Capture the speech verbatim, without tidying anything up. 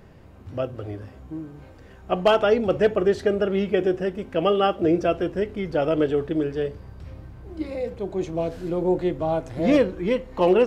बात बनी रही। अब बात आई मध्य प्रदेश के अंदर भी कहते थे कि कमलनाथ नहीं चाहते थे कि ज़्यादा मेजोरिटी मिल जाए। ये तो कुछ बात लोगों की बात है। ये ये कांग्रेस